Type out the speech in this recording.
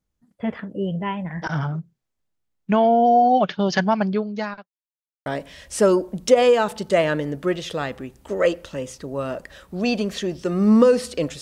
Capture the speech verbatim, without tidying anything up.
เธอทำเองได้นะ อ่าโนเธอฉันว่ามันยุ่งยาก Right, so day after day I'm in the British Library, great place to work, reading through the most interesting